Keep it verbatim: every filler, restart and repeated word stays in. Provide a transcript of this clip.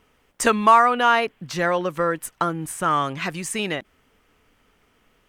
Tomorrow night, Gerald Levert's Unsung. Have you seen it?